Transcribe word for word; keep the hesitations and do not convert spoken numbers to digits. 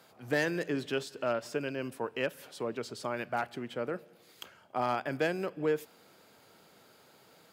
Then is just a synonym for if, so I just assign it back to each other. Uh, and then with